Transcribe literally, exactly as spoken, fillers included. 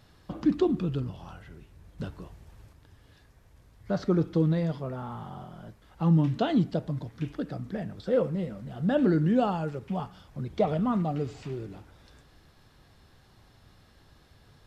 Plutôt un peu de l'orage, oui, d'accord. Parce que le tonnerre, là, en montagne, il tape encore plus près qu'en plaine. Vous savez, on est, on est à même le nuage, quoi. On est carrément dans le feu, là.